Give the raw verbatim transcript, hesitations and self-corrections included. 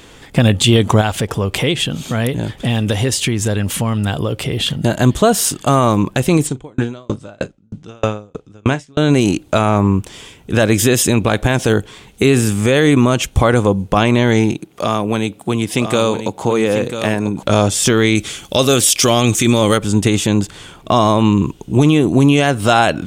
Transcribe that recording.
kind of geographic location, right? Yeah. And the histories that inform that location. Yeah, and plus, um, I think it's important to know that the the masculinity um, that exists in Black Panther is very much part of a binary. Uh, when it, when you think uh, of Okoye think and of, uh, Suri, all those strong female representations. Um, when you when you add that,